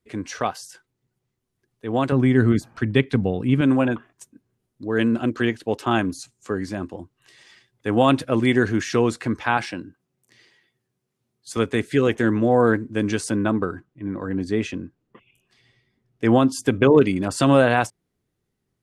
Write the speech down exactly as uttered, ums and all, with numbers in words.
can trust. They want a leader who's predictable, even when it, we're in unpredictable times, for example. They want a leader who shows compassion so that they feel like they're more than just a number in an organization. They want stability. Now, some of that has